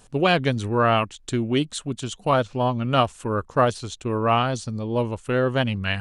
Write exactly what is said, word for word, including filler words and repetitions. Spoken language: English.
The wagons were out two weeks, which is quite long enough for a crisis to arise in the love affair of any man.